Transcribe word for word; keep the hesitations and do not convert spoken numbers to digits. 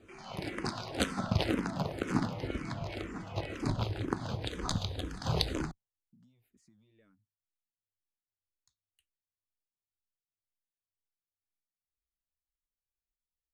civilian.